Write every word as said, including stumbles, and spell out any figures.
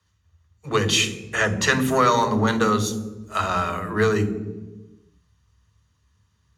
which had tinfoil on the windows, uh, really